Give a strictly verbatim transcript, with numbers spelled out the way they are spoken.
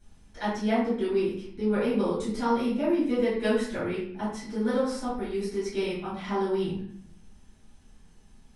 At the end of the week, they were able to tell a very vivid ghost story at the little supper Eustace gave on Halloween.